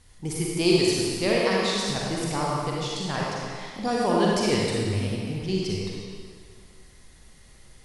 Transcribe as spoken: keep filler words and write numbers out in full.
Missus Davis was very anxious to have this gown finished tonight, and I volunteered to remain and complete it.